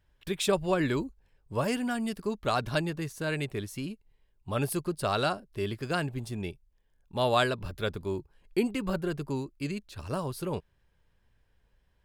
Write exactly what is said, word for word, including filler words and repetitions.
Electric shop వాళ్ళు wire నాణ్యతకు ప్రాధాన్యత ఇస్తారని తెలిసి మనసుకు చాలా తేలికగా అనిపించింది. మా వాళ్ళ భద్రతకు, ఇంటి భద్రతకు ఇది చాలా అవసరం.